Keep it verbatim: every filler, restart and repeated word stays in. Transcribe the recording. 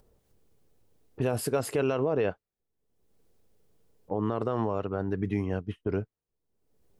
Plastik askerler var ya. Onlardan var bende bir dünya bir sürü.